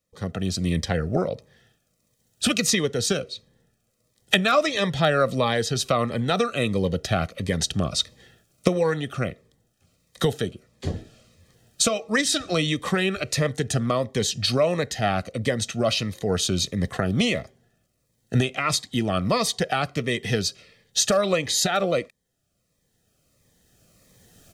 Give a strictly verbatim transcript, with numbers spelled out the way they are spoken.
companies in the entire world. So we can see what this is. And now the Empire of Lies has found another angle of attack against Musk. The war in Ukraine. Go figure. So recently, Ukraine attempted to mount this drone attack against Russian forces in the Crimea. And they asked Elon Musk to activate his Starlink satellite.